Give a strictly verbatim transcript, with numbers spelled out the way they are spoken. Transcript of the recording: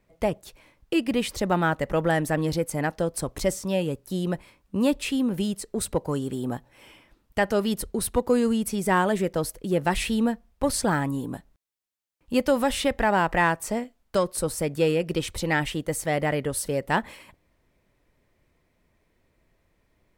teď, i když třeba máte problém zaměřit se na to, co přesně je tím něčím víc uspokojivým. Tato víc uspokojující záležitost je vaším posláním. Je to vaše pravá práce, to, co se děje, když přinášíte své dary do světa,